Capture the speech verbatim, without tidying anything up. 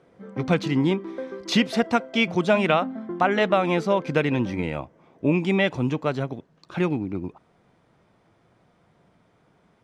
육팔칠이 님, 집 세탁기 고장이라 빨래방에서 기다리는 중이에요. 온 김에 건조까지 하고 하려고 그러고.